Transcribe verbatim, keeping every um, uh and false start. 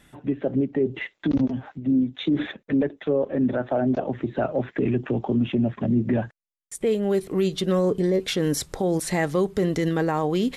be submitted to the Chief Electoral and Referenda Officer of the Electoral Commission of Namibia. Staying with regional elections, polls have opened in Malawi